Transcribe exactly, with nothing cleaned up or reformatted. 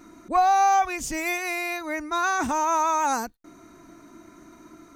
War is here in my heart.